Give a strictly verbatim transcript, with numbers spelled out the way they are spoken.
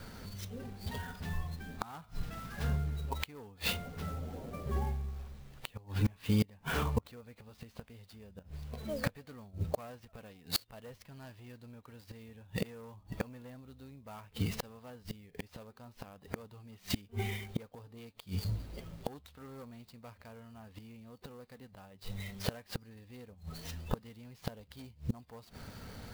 Ah? O que houve? O que houve, minha filha? O que houve é que você está perdida. Capítulo um. Quase paraíso. Parece que o navio do meu cruzeiro, eu, eu me lembro do embarque, estava vazio, eu estava cansado, eu adormeci e acordei aqui. Outros provavelmente embarcaram no navio em outra localidade. Será que sobreviveram? Poderiam estar aqui? Não posso...